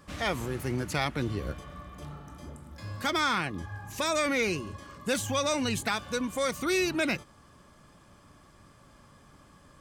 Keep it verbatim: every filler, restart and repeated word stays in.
everything that's happened here. Come on, follow me. This will only stop them for three minutes.